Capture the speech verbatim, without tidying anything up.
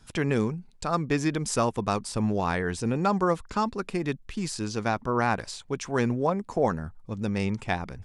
Afternoon, Tom busied himself about some wires and a number of complicated pieces of apparatus which were in one corner of the main cabin.